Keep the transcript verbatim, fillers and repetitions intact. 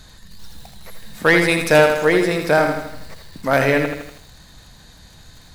Freezing temp, freezing temp. Right here.